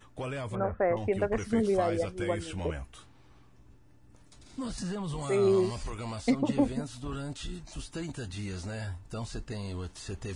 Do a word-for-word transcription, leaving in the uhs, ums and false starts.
Qual é a avaliação que o prefeito faz até igualmente. Este momento? Nós fizemos uma, uma programação de eventos durante os trinta dias, né? Então você tem, você teve